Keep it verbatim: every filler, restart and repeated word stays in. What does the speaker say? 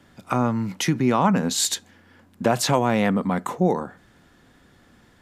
Um, to be honest, that's how I am at my core.